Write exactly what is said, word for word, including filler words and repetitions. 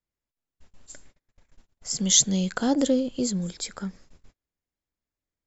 смешные кадры из мультика